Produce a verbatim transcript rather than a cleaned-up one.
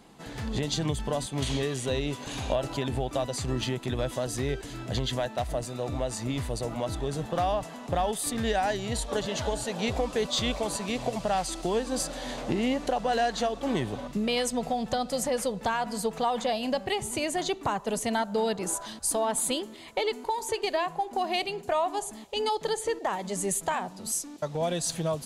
A gente, nos próximos meses aí, a hora que ele voltar da cirurgia que ele vai fazer, a gente vai estar fazendo algumas rifas, algumas coisas para para auxiliar isso, para a gente conseguir competir, conseguir comprar as coisas e trabalhar de alto nível. Mesmo com tantos resultados, o Cláudio ainda precisa de patrocinadores. Só assim, ele conseguirá concorrer em provas em outras cidades e estados. Agora, esse final de